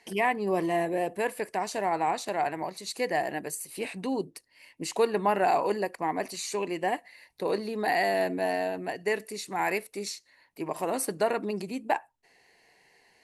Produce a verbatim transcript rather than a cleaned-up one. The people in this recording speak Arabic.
يعني ولا بيرفكت عشرة على عشرة، انا ما قلتش كده، انا بس في حدود. مش كل مرة اقول لك ما عملتش الشغل ده تقول لي ما ما ما قدرتش ما عرفتش، يبقى خلاص اتدرب من جديد بقى.